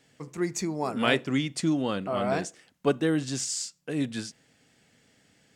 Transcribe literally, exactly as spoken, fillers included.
Three, two, one. My right? three, two, one All on right. this. But there was just, it just,